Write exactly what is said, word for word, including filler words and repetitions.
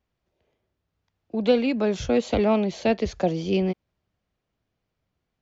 удали большой соленый сет из корзины